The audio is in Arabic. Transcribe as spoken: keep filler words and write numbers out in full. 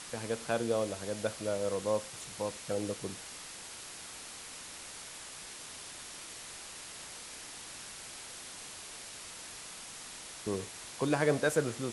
في حاجات خارجة ولا حاجات داخلة، ايرادات مصروفات الكلام ده كله. مم. كل حاجة متقاسة بفلوس.